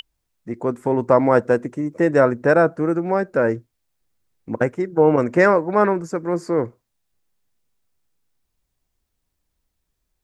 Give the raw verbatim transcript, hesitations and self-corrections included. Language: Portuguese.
E quando for lutar Muay Thai, tem que entender a literatura do Muay Thai. Mas que bom, mano. Quem é, como é o nome do seu professor?